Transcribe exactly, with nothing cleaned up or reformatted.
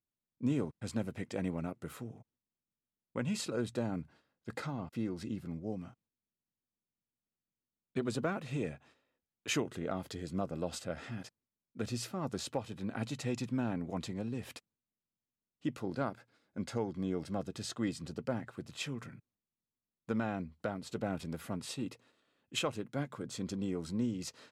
Neil has never picked anyone up before. When he slows down, the car feels even warmer. It was about here, shortly after his mother lost her hat, that his father spotted an agitated man wanting a lift. He pulled up and told Neil's mother to squeeze into the back with the children. The man bounced about in the front seat, shot it backwards into Neil's knees,